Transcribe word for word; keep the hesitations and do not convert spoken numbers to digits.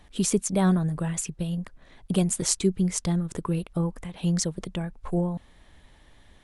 She sits down on the grassy bank, against the stooping stem of the great oak that hangs over the dark pool.